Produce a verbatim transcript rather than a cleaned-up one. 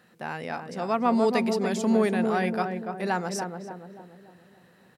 Ja se on varmaan muutenkin semmoinen sumuinen aika elämässä.